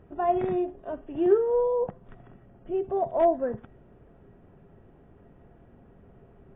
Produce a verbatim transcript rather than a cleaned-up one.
invited a few people over